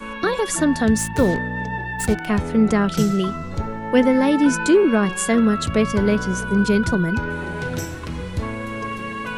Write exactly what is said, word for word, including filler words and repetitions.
"I have sometimes thought," said Catherine doubtingly, "whether ladies do write so much better letters than gentlemen."